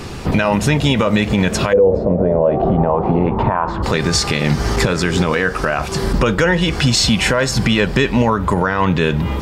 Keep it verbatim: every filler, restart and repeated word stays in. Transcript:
Now I'm thinking about making the title something like, you know, if you hate C A S, play this game, because there's no aircraft. But Gunner Heat P C tries to be a bit more grounded